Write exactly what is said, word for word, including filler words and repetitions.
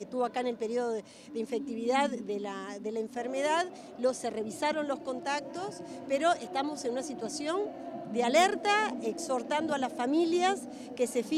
Estuvo acá en el periodo de, de infectividad de la, de la enfermedad, los, se revisaron los contactos, pero estamos en una situación de alerta, exhortando a las familias que se fijen